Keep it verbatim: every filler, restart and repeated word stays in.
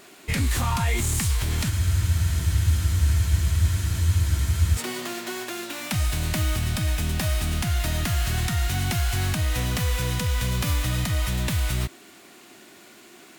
im Kreis.